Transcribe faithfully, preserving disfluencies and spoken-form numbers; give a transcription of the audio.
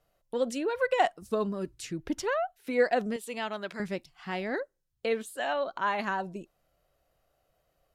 Well, do you ever get FOMO-tupita? Fear of missing out on the perfect hire? If so, I have the